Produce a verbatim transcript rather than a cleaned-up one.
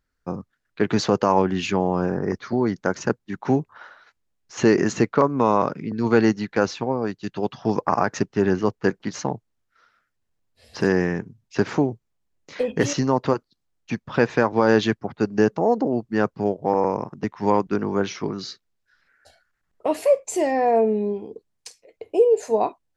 euh, quelle que soit ta religion et, et tout, ils t'acceptent. Du coup, c'est, c'est comme euh, une nouvelle éducation et tu te retrouves à accepter les autres tels qu'ils sont. C'est, c'est fou. Et Et puis, sinon, toi, tu préfères voyager pour te détendre ou bien pour euh, découvrir de nouvelles choses? en fait, euh, une fois.